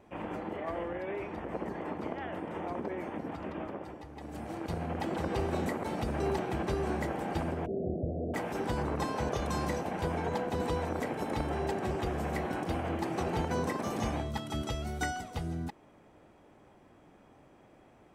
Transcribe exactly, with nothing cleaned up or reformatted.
Oh, really? Yes. How big?